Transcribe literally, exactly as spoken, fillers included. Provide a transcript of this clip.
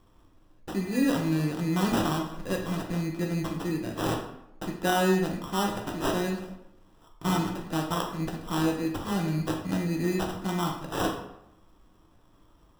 you and a month it has been given to do this, to go and cut pieces, um, to go back into part of your time and maybe lose some of it.